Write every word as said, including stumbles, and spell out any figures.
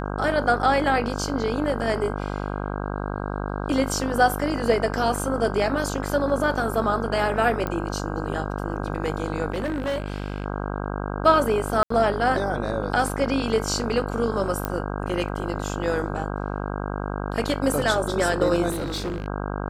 aradan aylar geçince yine de hani iletişimimiz asgari düzeyde kalsını da diyemez. Çünkü sen ona zaten zamanında değer vermediğin için bunu yaptın gibime geliyor benim ve bazı insanlarla yani evet. asgari iletişim bile kurulmaması gerektiğini düşünüyorum ben. Hak etmesi Açıkçası lazım yani o insanın. Hani